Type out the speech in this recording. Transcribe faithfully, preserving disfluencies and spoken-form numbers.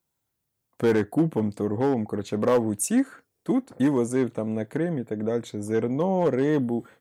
перекупом торговим, коротше, брав у цих тут і возив там на Крим і так далі. Зерно, рибу,